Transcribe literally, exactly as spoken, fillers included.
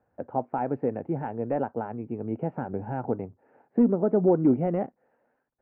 ท็อป ห้าเปอร์เซ็นต์ อ่ะที่หาเงินได้หลักล้านจริงๆมีแค่ สามถึงห้า คนเองซึ่งมันก็จะวนอยู่แค่เนี้ย